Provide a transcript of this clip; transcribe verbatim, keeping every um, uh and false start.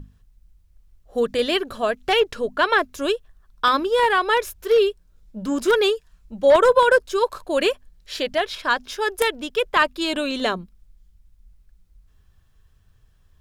হোটেলের ঘরটায় ঢোকা মাত্রই আমি আর আমার স্ত্রী দুজনেই বড় বড় চোখ করে সেটার সাজসজ্জার দিকে তাকিয়ে রইলাম।